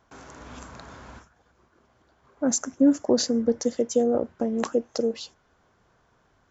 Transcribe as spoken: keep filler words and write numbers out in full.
а с каким вкусом бы ты хотела понюхать трухи